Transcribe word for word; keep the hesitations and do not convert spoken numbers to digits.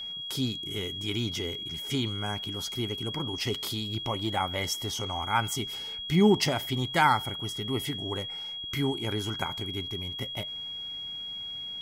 chi eh, dirige il film, chi lo scrive, chi lo produce e chi poi gli dà veste sonora. Anzi, più c'è affinità fra queste due figure, più il risultato evidentemente è